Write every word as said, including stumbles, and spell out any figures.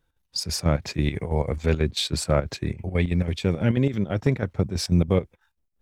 society or a village society where you know each other. I mean, even I think I put this in the book.